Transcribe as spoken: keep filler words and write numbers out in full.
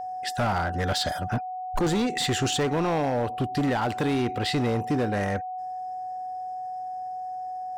questa gliela serve. Così si susseguono tutti gli altri presidenti delle